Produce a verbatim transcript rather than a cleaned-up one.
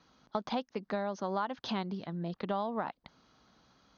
I'll take the girls a lot of candy and make it all right.